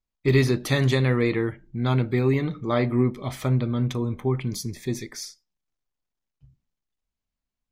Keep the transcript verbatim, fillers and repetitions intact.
It is a ten-generator, non-abelian Lie group of fundamental importance in physics.